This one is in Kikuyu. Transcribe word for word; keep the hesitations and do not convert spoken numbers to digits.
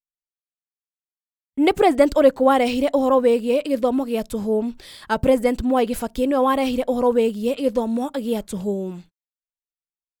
Ni president uriko warehire uhoro wegie githomo gia tuhu. President Mwai Kibaki niwe warehire uhoro wegie githomo gia tuhu.